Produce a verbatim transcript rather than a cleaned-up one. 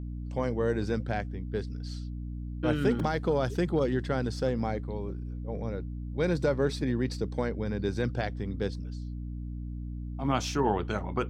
point where it is impacting business. Mm. I think, Michael, I think what you're trying to say, Michael, I don't want to, when has diversity reached a point when it is impacting business? I'm not sure with that one, but